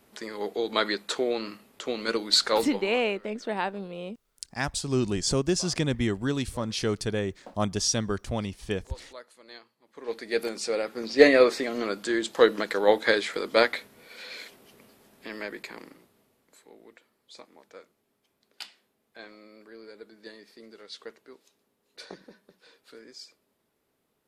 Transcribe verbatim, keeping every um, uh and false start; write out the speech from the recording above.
thing, or, or maybe a torn torn metal with skulls. Today, thanks for having me. Absolutely. So this is going to be a really fun show today on December twenty-fifth. Lost black for now. I'll put it all together and see what happens. The only other thing I'm going to do is probably make a roll cage for the back, and maybe come forward, something like that. And really, that'll be the only thing that I scratch built for this.